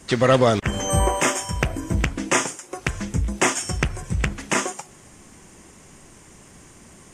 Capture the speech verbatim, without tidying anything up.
барабан.